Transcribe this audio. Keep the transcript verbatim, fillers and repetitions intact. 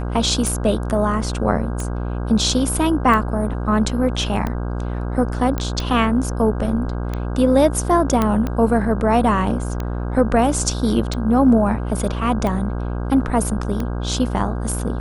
as she spake the last words, and she sank backward onto her chair. Her clenched hands opened. The lids fell down over her bright eyes. Her breast heaved no more as it had done, and presently she fell asleep.